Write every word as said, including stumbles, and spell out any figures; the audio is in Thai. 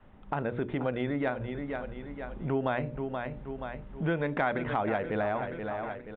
อ่านหนังสือพิมพ์วันนี้หรือยังดูไหมดูไหมดูไหมเรื่องนั้นกลายเป็นข่าวใหญ่ไปแล้ว